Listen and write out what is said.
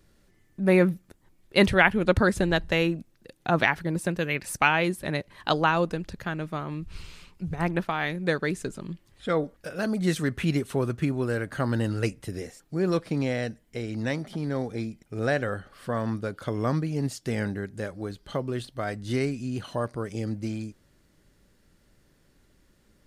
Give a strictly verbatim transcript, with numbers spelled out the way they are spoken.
they have interacted with a person that they of African descent that they despise, and it allowed them to kind of um, magnify their racism. So let me just repeat it for the people that are coming in late to this. We're looking at a nineteen oh eight letter from the Columbian Standard that was published by J E Harper, M D.